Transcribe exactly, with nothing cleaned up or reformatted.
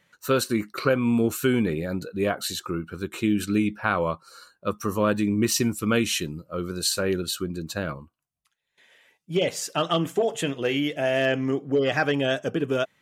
Firstly, Clem Morfuni and the Axis Group have accused Lee Power of providing misinformation over the sale of Swindon Town. Yes, unfortunately, um, we're having a, a bit of a